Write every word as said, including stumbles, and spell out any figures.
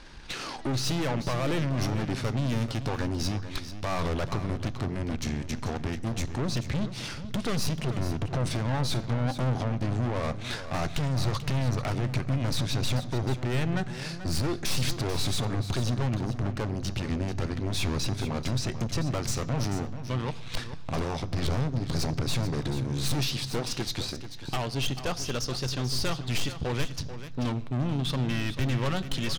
Aussi, en parallèle, une journée des familles hein, qui est organisée par la communauté de communes du, du Corbet et du Causse, et puis tout un cycle de, de conférences, dont un rendez-vous à, à quinze heures quinze avec une association européenne, The Shifters. Ce sont le président du groupe local Midi-Pyrénées est avec nous sur C F M Radio, c'est Étienne Balsa. Bonjour. Bonjour. Alors déjà, une présentation bah, de The Shifters, qu'est-ce que c'est? Alors The Shifters, c'est l'association sœur du Shift Project. Donc nous, nous sommes les bénévoles qui les